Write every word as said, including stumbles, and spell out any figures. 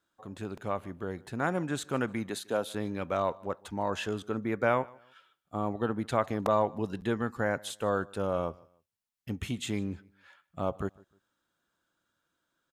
Welcome to the coffee break. Tonight I'm just going to be discussing about what tomorrow's show is going to be about. Uh, we're going to be talking about, will the Democrats start uh, impeaching uh,